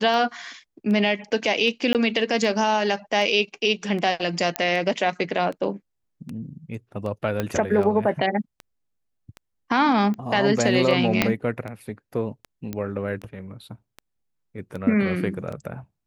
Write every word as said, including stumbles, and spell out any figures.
Minute तो क्या, एक किलोमीटर का जगह लगता है एक एक घंटा लग जाता है अगर ट्रैफिक रहा तो। हम्म, इतना तो आप पैदल सब चले लोगों को जाओगे। पता है। हाँ हाँ, पैदल चले बेंगलोर जाएंगे। मुंबई का ट्रैफिक तो वर्ल्ड वाइड फेमस है, इतना ट्रैफिक हम्म। रहता है।